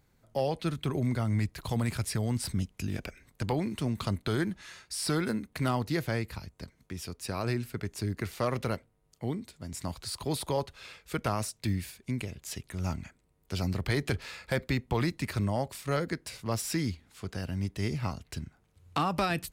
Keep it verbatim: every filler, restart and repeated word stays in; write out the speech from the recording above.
oder der Umgang mit Kommunikationsmitteln üben. Der Bund und Kantone sollen genau diese Fähigkeiten bei Sozialhilfebezügern fördern. Und, wenn es nach der SKOS geht, für das tief in Geldsäcke langen. Der Sandra Peter hat bei Politikern nachgefragt, was sie von dieser Idee halten. Arbeit